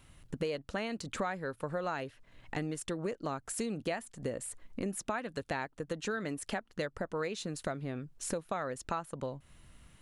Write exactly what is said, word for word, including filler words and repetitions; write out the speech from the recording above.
But they had planned to try her for her life, and Mister Whitlock soon guessed this, in spite of the fact that the Germans kept their preparations from him so far as possible.